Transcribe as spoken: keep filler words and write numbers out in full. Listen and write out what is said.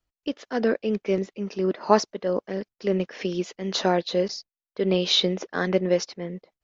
Its other incomes include hospital and clinic fees and charges, donations and investment.